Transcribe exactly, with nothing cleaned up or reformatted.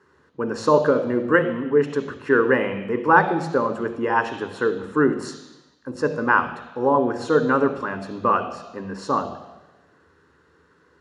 When the Sulka of New Britain wished to procure rain, they blackened stones with the ashes of certain fruits and set them out, along with certain other plants and buds, in the sun.